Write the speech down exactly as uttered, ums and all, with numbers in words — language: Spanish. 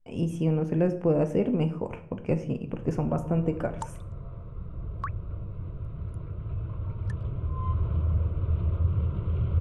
Y si uno se las puede hacer, mejor, porque así, porque son bastante caras.